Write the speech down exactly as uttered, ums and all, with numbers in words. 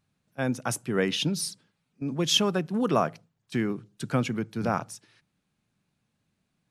and aspirations, which show that they would like to, to contribute to that.